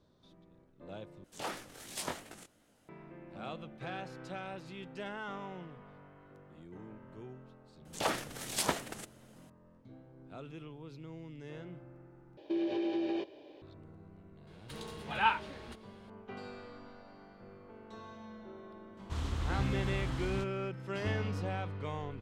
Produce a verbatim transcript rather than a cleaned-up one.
Life of how the past ties you down, the old ghosts and how little was known then. Voilà. How many good friends have gone